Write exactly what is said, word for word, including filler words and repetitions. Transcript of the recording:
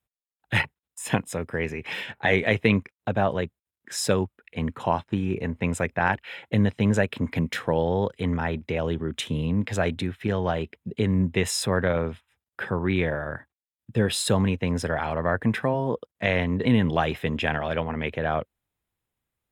Sounds so crazy. I I think about, like, soap and coffee and things like that, and the things I can control in my daily routine. Because I do feel like in this sort of career, there's so many things that are out of our control and and in life in general. I don't wanna make it out